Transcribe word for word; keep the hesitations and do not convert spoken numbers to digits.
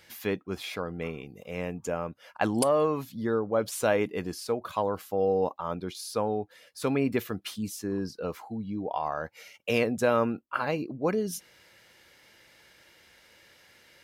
fit with Charmaine. And um, I love your website. It is so colorful. Um, there's so so many different pieces of who you are. And um, I what is